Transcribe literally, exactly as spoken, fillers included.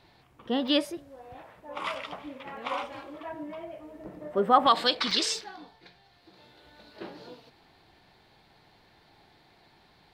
Quem disse? Foi vovó, foi que disse?